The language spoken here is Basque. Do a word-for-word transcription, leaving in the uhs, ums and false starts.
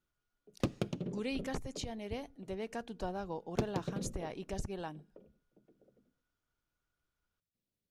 Gure ikastetxean ere debekatuta dago horrela janztea ikasgelan.